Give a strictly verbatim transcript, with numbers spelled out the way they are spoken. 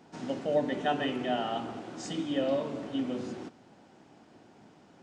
Before becoming uh, C E O, he was